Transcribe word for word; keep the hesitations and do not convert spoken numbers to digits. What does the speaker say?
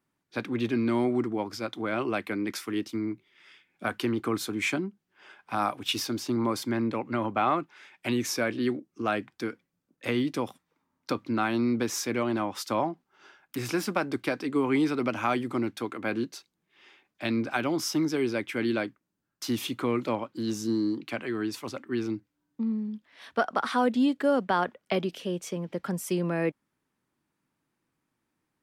that we didn't know would work that well, like an exfoliating uh, chemical solution, uh, which is something most men don't know about. And it's sadly like the eight or top nine bestseller in our store. It's less about the categories than about how you're going to talk about it. And I don't think there is actually like difficult or easy categories for that reason. Mm. But but how do you go about educating the consumer?